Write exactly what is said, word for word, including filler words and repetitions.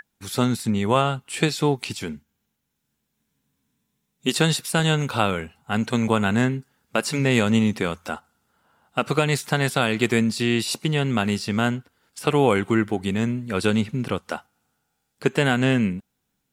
우선순위와 최소 기준. 이천십사 년 가을, 안톤과 나는 마침내 연인이 되었다. 아프가니스탄에서 알게 된 지 십이 년 만이지만 서로 얼굴 보기는 여전히 힘들었다. 그때 나는